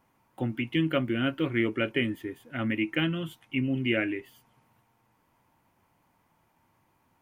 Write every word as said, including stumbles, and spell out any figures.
Compitió en campeonatos rioplatenses, americanos y mundiales.